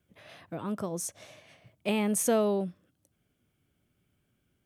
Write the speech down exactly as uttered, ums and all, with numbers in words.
or uncles. And so